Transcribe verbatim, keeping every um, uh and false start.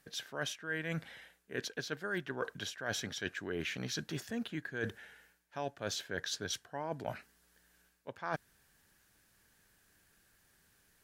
It's frustrating. It's it's a very di- distressing situation. He said, do you think you could help us fix this problem? Well, Pastor,